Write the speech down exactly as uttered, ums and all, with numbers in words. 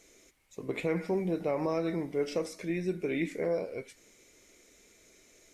Zur Bekämpfung der damaligen Wirtschaftskrise berief er